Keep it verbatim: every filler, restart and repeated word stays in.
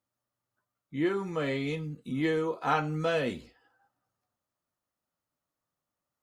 You mean you and me?